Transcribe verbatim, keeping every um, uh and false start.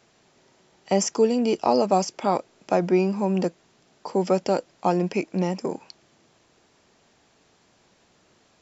and schooling did all of us proud by bringing home the coveted Olympic medal